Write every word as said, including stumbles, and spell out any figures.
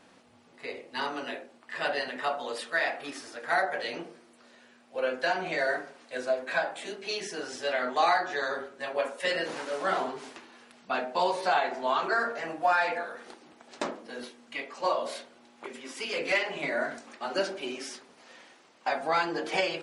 Okay, now I'm going to cut in a couple of scrap pieces of carpeting. What I've done here is I've cut two pieces that are larger than what fit into the room by both sides, longer and wider to get close. If you see again here on this piece, I've run the tape